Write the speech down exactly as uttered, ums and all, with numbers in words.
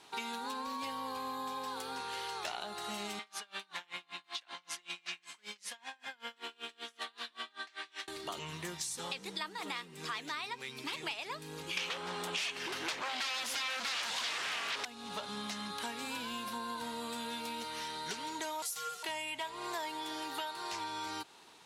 Em thích lắm anh à, thoải mái lắm, mát mẻ lắm. Anh vẫn thấy vui, lúc đó cay đắng anh vẫn